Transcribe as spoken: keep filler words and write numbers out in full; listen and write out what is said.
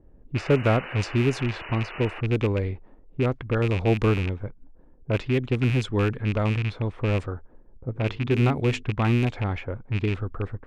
He said that, as he was responsible for the delay, he ought to bear the whole burden of it, that he had given his word and bound himself forever, but that he did not wish to bind Natasha, and gave her perfect